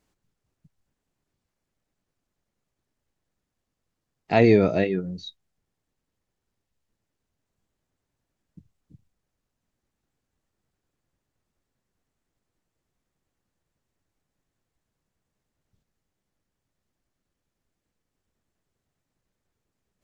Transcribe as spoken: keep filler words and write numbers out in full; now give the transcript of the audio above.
ايوه ايوه يس.